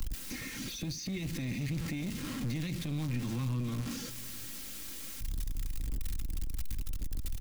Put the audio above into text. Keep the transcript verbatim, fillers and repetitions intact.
Ceci était hérité directement du droit romain.